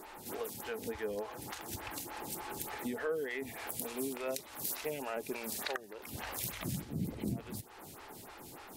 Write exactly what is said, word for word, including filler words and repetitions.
Let's gently go. If you hurry and move that camera, I can hold it. I just